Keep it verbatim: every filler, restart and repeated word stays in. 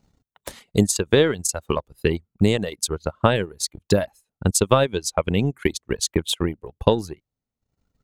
In severe encephalopathy, neonates are at a higher risk of death, and survivors have an increased risk of cerebral palsy.